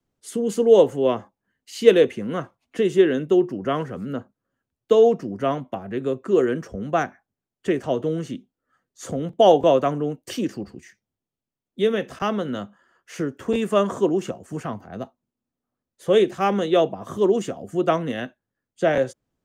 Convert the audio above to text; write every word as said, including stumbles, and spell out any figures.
苏斯洛夫啊、谢列平啊，这些人都主张什么呢？都主张把这个个人崇拜这套东西从报告当中剔除出去，因为他们呢是推翻赫鲁晓夫上台的，所以他们要把赫鲁晓夫当年在